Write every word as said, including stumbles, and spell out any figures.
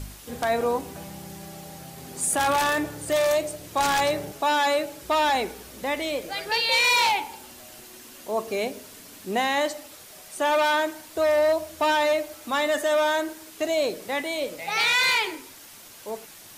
five row. seven, six, five, five, five. That is twenty-eight. Okay. Next, seven, two, five, minus seven, three. That is ten. Okay.